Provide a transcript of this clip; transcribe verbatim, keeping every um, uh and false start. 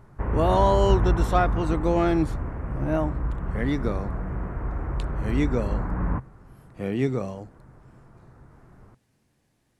Well, the disciples are going, well, here you go. Here you go. Here you go.